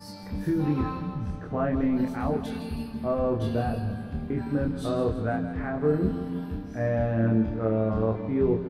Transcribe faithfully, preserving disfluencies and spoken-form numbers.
to the climbing out of that basement of that cavern and uh, feel